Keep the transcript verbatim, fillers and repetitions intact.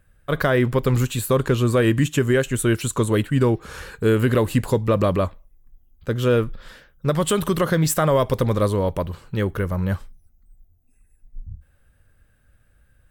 i potem rzuci storkę, że zajebiście wyjaśnił sobie wszystko z White Widow, wygrał hip-hop, bla bla bla. Także na początku trochę mi stanął, a potem od razu opadł. Nie ukrywam, nie?